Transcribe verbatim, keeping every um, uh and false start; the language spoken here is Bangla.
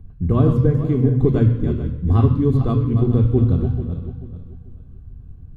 ডয়েশ ব্যাংকে মুখ্য দায়িত্বে ভারতীয় স্টাফ রিপোর্টার কলকাতা।